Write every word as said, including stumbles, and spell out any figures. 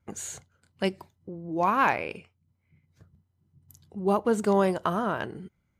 Like, why? What was going on?